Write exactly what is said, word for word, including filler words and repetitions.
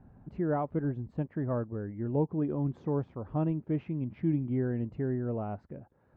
Frontier Outfitters and Century Hardware, your locally owned source for hunting, fishing, and shooting gear in interior Alaska.